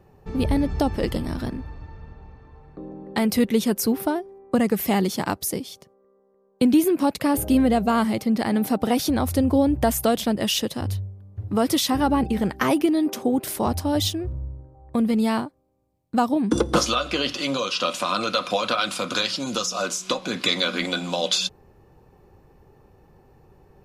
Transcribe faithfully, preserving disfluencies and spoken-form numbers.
wie eine Doppelgängerin. Ein tödlicher Zufall oder gefährliche Absicht? In diesem Podcast gehen wir der Wahrheit hinter einem Verbrechen auf den Grund, das Deutschland erschüttert. Wollte Scharaban ihren eigenen Tod vortäuschen? Und wenn ja, warum? Das Landgericht Ingolstadt verhandelt ab heute ein Verbrechen, das als Doppelgängerinnenmord